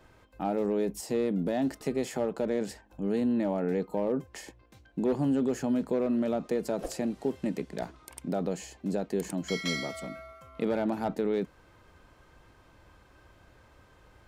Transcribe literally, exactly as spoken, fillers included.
আরও রয়েছে ব্যাংক থেকে সরকারের ঋণ নেওয়ার রেকর্ড। গ্রহণযোগ্য সমীকরণ মেলাতে চাচ্ছেন কূটনীতিকরা। দ্বাদশ জাতীয় সংসদ নির্বাচন। এবার আমার হাতে রয়েছে